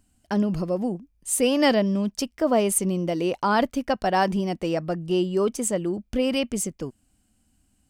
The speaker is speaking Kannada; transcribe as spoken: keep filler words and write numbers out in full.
ಅನುಭವವು ಸೇನರನ್ನು ಚಿಕ್ಕ ವಯಸ್ಸಿನಿಂದಲೇ ಆರ್ಥಿಕ ಪರಾಧೀನತೆಯ ಬಗ್ಗೆ ಯೋಚಿಸಲು ಪ್ರೇರೇಪಿಸಿತು.